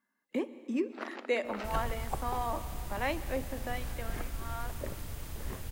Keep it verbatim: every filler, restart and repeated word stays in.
え言うって思われそう笑いといただいております。